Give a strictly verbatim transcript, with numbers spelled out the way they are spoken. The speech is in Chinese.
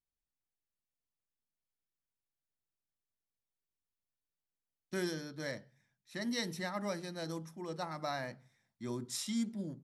对对对对，《仙剑奇侠传》现在都出了大概有七部